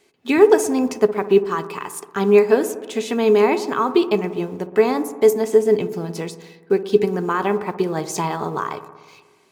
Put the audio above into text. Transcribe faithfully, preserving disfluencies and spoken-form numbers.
You're listening to the Preppy Podcast. I'm your host, Patricia May Marish, and I'll be interviewing the brands, businesses, and influencers who are keeping the modern preppy lifestyle alive.